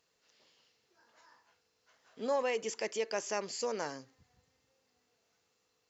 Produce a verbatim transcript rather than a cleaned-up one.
новая дискотека самсона